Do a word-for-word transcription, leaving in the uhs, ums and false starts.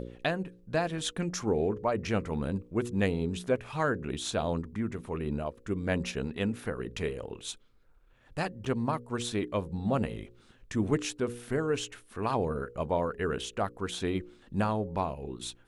and that is controlled by gentlemen with names that hardly sound beautiful enough to mention in fairy tales. That democracy of money to which the fairest flower of our aristocracy now bows